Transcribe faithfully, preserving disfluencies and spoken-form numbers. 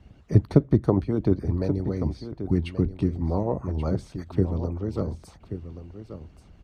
It could be computed in many ways, which would give more or less equivalent results.